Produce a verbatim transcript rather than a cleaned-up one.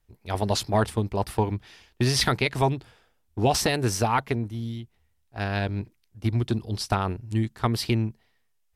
ja, van dat smartphone-platform. Dus eens gaan kijken van, wat zijn de zaken die, um, die moeten ontstaan? Nu, ik ga misschien